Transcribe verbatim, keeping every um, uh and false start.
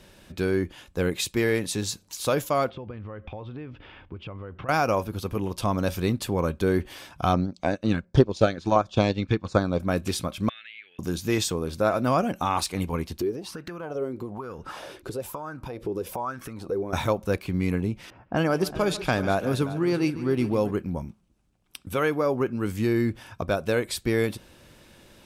do, their experiences. So far, it's all been very positive, which I'm very proud of because I put a lot of time and effort into what I do. Um, I, you know, people saying it's life-changing, people saying they've made this much money, or there's this or there's that. No, I don't ask anybody to do this. They do it out of their own goodwill because they find people, they find things that they want to help their community. And anyway, this post came out, and it was a really, really well-written one. Very well-written review about their experience.